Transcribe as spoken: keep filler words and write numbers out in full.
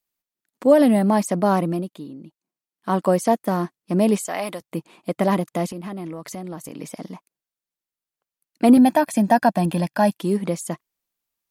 Puolen yön maissa baari meni kiinni. Alkoi sataa ja Melissa ehdotti, että lähdettäisiin hänen luokseen lasilliselle. Menimme taksin takapenkille kaikki yhdessä